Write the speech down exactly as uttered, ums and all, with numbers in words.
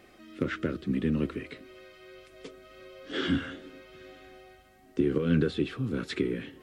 versperrte mir den Rückweg. Die wollen, dass ich vorwärts gehe.